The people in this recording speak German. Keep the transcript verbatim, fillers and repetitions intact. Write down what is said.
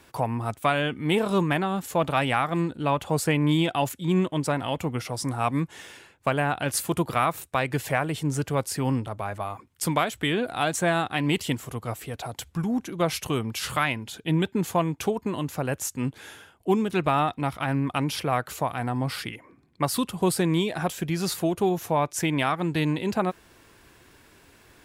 bekommen hat, weil mehrere Männer vor drei Jahren laut Hosseini auf ihn und sein Auto geschossen haben, weil er als Fotograf bei gefährlichen Situationen dabei war. Zum Beispiel, als er ein Mädchen fotografiert hat, blutüberströmt, schreiend, inmitten von Toten und Verletzten, unmittelbar nach einem Anschlag vor einer Moschee. Massoud Hosseini hat für dieses Foto vor zehn Jahren den Internet